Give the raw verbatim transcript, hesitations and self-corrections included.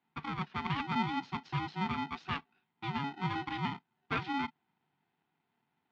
Aproximadament set-cents noranta-set mil un primer. Pàgina.